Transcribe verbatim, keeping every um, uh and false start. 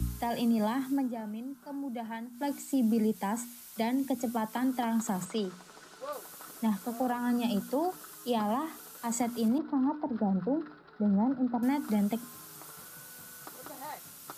Tel inilah menjamin kemudahan, fleksibilitas, dan kecepatan transaksi. Nah, kekurangannya itu ialah aset ini sangat tergantung dengan internet dan teknologi.